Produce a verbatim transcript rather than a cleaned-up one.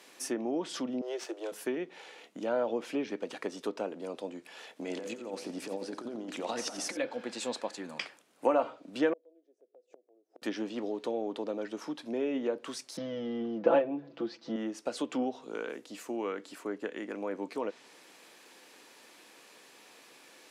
Ces mots, souligner ses bienfaits, il y a un reflet, je ne vais pas dire quasi total, bien entendu, mais la violence, les différences économiques, le racisme. La compétition sportive, donc. Voilà, bien entendu. Et je vibre autant autour d'un match de foot, mais il y a tout ce qui draine, tout ce qui se passe autour, euh, qu'il faut, euh, qu'il faut également évoquer. On